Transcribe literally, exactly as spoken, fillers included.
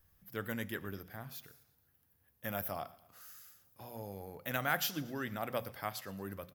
They're going to get rid of the pastor. And I thought, oh, and I'm actually worried not about the pastor, I'm worried about the